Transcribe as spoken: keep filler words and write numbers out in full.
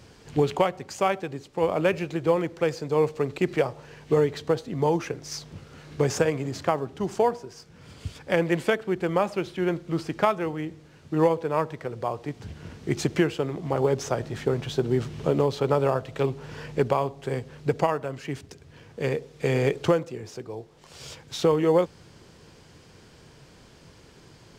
was quite excited. It's pro allegedly the only place in the whole of Principia where he expressed emotions by saying he discovered two forces. And in fact, with a master's student, Lucy Calder, we, we wrote an article about it. It appears on my website if you're interested. We've and also another article about uh, the paradigm shift uh, uh, twenty years ago. So you're welcome.